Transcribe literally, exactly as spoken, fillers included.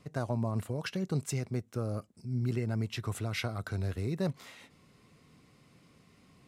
hat den Roman vorgestellt und sie hat mit der Milena Mitschikow-Flascha auch können reden.